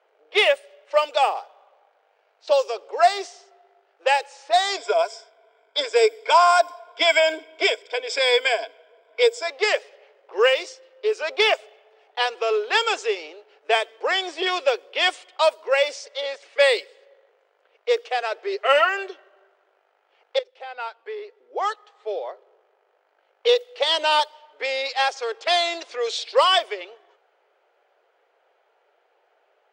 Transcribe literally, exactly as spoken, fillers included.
gift from God. So the grace that saves us is a God-given gift. Can you say amen? It's a gift. Grace is a gift. And the limousine that brings you the gift of grace is faith. It cannot be earned. It cannot be worked for. It cannot be ascertained through striving.